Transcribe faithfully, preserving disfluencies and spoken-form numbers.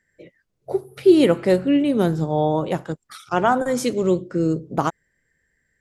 코피 이렇게 흘리면서 약간 가라는 식으로 그